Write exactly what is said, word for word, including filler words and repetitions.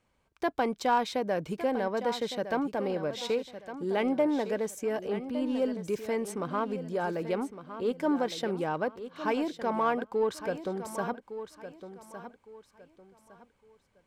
सप्तपञ्चाशदधिक नवदशशतं तमे वर्षे लण्डन् नगरस्य इम्पीरियल् डिफेन्स् महाविद्यालयम् एकं वर्षं यावत् हायर् कमाण्ड् कोर्स् कर्तुं सः